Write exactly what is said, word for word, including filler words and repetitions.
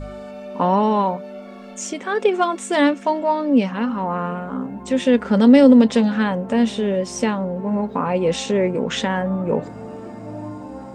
哦，其他地方自然风光也还好啊，就是可能没有那么震撼，但是像温哥华也是有山有湖